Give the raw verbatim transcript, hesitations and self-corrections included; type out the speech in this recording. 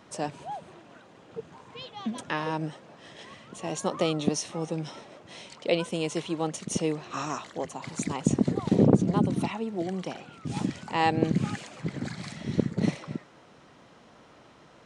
Um, so it's not dangerous for them. The only thing is if you wanted to, ah, water, it's nice. It's another very warm day. Um,